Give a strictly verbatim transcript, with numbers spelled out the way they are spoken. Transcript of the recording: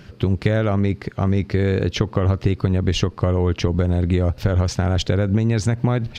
el, amik, amik egy sokkal hatékonyabb és sokkal olcsóbb energiafelhasználást eredményeznek majd.